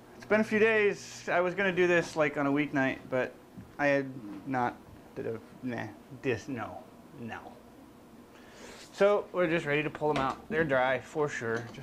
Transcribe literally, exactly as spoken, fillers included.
It's been a few days. I was gonna do this like on a weeknight, but I had not did a nah this no no. So we're just ready to pull them out. They're dry for sure. Just